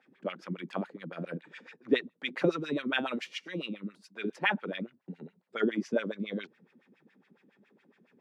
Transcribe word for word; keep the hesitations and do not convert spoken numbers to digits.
about somebody talking about it, that because of the amount of streams that it's happening, thirty-seven years